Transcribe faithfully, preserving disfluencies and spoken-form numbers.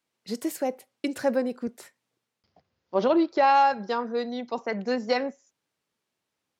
Je te souhaite une très bonne écoute. Bonjour Lucas, bienvenue pour cette deuxième